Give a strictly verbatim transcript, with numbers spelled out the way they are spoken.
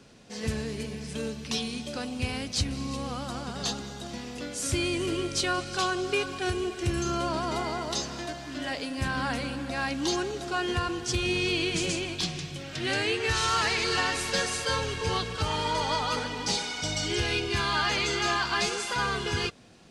Lời vừa khi con nghe Chúa, xin cho con biết ơn thưa. Lạy Ngài, Ngài muốn con làm chi? Lời Ngài là sức sống của con, lời Ngài là ánh sáng nơi